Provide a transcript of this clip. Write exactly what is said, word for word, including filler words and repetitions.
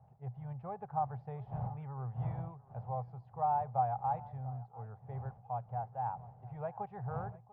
If you enjoyed the conversation, leave a review as well as subscribe via iTunes or your favorite podcast app. If you like what you heard,